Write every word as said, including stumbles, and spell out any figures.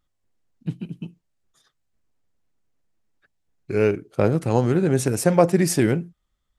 Ya kanka tamam öyle de mesela sen bataryayı seviyorsun.